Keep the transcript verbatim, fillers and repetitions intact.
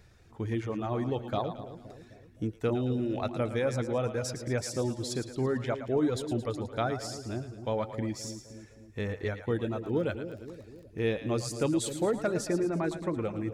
regional e local. Então, através agora dessa criação do setor de apoio às compras locais, né, qual a Cris é, é a coordenadora, é, nós estamos fortalecendo ainda mais o programa.